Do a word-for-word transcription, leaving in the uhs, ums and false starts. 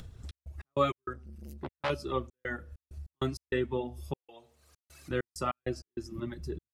However, because of their unstable hull, their size is limited.